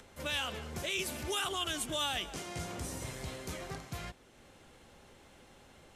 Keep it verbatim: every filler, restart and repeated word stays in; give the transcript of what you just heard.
Found. He's well on his way.